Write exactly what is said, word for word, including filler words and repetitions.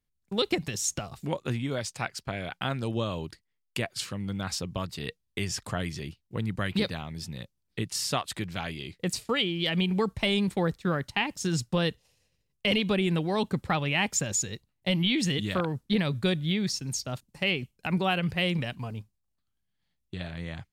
Look at this stuff. What the U S taxpayer and the world gets from the NASA budget is crazy when you break yep. it down, isn't it? It's such good value. It's free. I mean, we're paying for it through our taxes, but anybody in the world could probably access it and use it yeah. for, you know, good use and stuff. Hey, I'm glad I'm paying that money. Yeah, yeah.